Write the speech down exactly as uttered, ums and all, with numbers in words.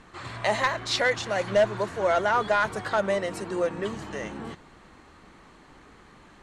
and have church like never before. Allow God to come in and to do a new thing.